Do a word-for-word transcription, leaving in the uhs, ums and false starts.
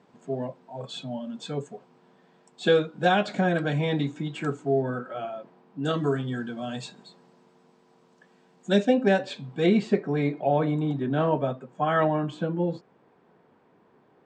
for so on and so forth. So that's kind of a handy feature for uh, numbering your devices. And I think that's basically all you need to know about the fire alarm symbols.